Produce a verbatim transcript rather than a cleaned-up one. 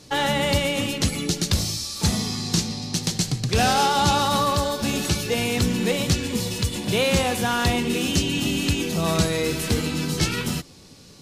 Glaub ich dem Wind, der sein Lied heute